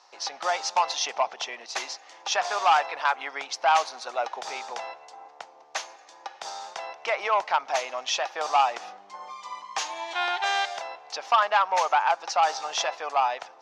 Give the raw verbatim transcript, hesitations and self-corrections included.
Some great sponsorship opportunities. Sheffield Live can help you reach thousands of local people. Get your campaign on Sheffield Live. To find out more about advertising on Sheffield Live,